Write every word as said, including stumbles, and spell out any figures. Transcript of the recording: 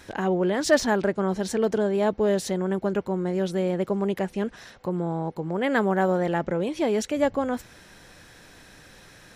abulenses al reconocerse el otro día pues en un encuentro con medios de, de comunicación como, como un enamorado de la provincia. Y es que ya conoce